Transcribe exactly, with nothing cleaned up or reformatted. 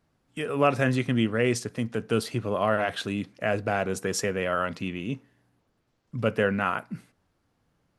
A lot of times you can be raised to think that those people are actually as bad as they say they are on T V, but they're not.